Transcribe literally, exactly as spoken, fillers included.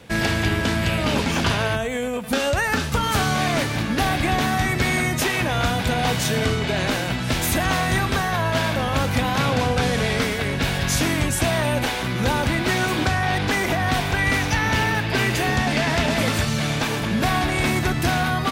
Are you feeling fine? 長い道の途中でさよならの代わりに She said loving you make me happy every day 何事も